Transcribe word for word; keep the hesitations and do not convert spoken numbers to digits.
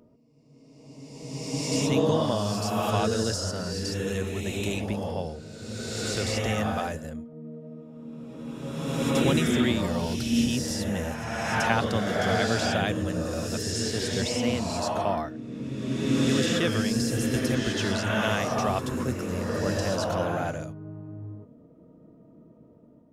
Single moms and fatherless sons live with a gaping hole, so stand by them. twenty-three-year-old Keith Smith tapped on the driver's side window of his sister Sandy's car. He was shivering since the temperatures at night dropped quickly in Cortez, Colorado.